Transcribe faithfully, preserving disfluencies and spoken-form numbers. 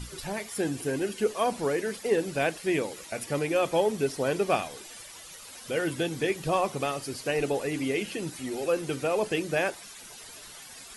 tax incentives to operators in that field. That's coming up on This Land of Ours. There has been big talk about sustainable aviation fuel and developing that